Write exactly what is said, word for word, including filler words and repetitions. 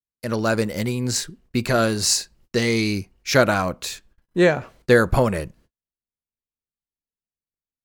in eleven innings because they shut out yeah. their opponent.